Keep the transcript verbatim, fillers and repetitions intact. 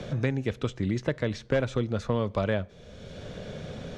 Μπαίνει και αυτό στη λίστα. Καλησπέρα σε όλη την ασφάλμα παρέα